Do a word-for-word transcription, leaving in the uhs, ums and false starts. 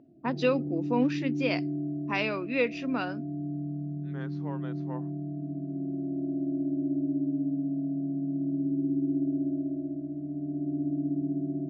它只有古风世界，还有月之门。没错没错。